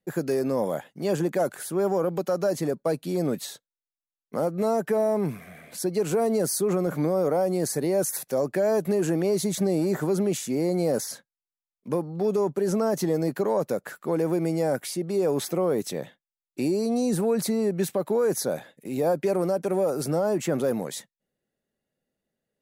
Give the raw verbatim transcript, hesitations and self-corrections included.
выхода иного, нежели как своего работодателя покинуть. Однако содержание суженных мною ранее средств толкает на ежемесячное их возмещение. Буду признателен и кроток, коли вы меня к себе устроите. И не извольте беспокоиться, я перво-наперво знаю, чем займусь.